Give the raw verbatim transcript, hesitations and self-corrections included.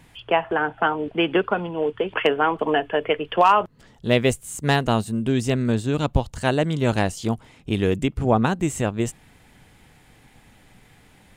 efficace l'ensemble des deux communautés présentes sur notre territoire. L'investissement dans une deuxième mesure apportera l'amélioration et le déploiement des services